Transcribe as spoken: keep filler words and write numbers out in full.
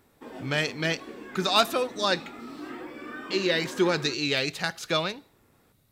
May, may, because I felt like E A still had the E A tax going.